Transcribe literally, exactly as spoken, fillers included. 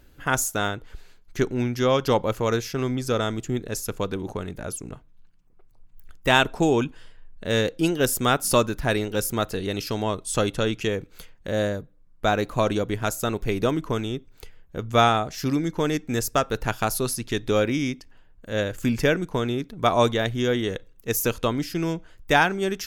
هستن که اونجا جاب آفرشون رو میذارن، میتونید استفاده بکنید از اونا. در کل این قسمت ساده ترین قسمته، یعنی شما سایت هایی که برای کاریابی هستن رو پیدا میکنید و شروع میکنید نسبت به تخصصی که دارید فیلتر میکنید و آگهی های استخدامیشون رو در میارید